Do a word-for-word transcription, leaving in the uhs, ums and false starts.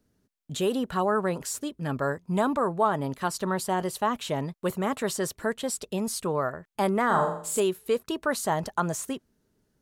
J D Power ranks Sleep Number number one in customer satisfaction with mattresses purchased in-store. And now, save fifty percent on the Sleep...